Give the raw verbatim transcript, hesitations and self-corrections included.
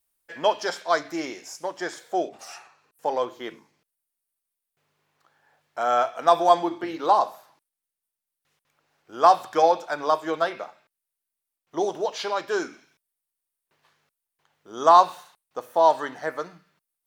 Not just ideas, not just thoughts. Follow him. Uh, another one would be love. Love God and love your neighbour. Lord, what shall I do? Love the Father in heaven